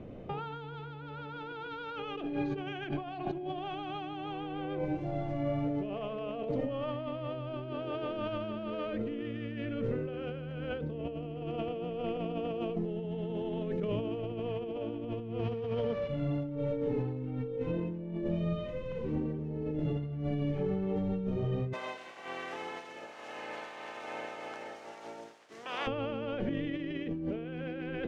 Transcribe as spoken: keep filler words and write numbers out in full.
Ma vie